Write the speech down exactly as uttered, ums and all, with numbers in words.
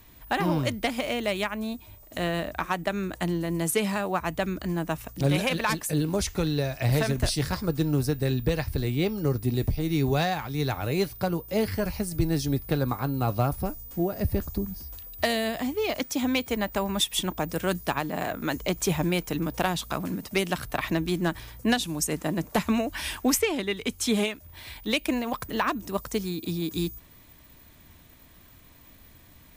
راهو الدهاء لا يعني آه عدم النزاهه وعدم النظافه. الدهاء بالعكس. المشكل هاجر بالشيخ احمد انه زاد البارح في الايام نور الدين البحيري وعلي العريض قالوا اخر حزب ينجم يتكلم عن النظافه هو افاق تونس. آه هذه اتهامات انا تو مش باش نقعد نرد على اتهامات المتراشقه والمتبادله، خاطر احنا بيدنا نجموا زاد نتهموا وسهل الاتهام، لكن وقت العبد وقت اللي